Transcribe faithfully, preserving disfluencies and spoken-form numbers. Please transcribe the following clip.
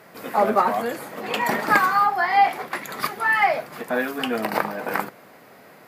All the boxes? Yeah, wait, wait. If I open them,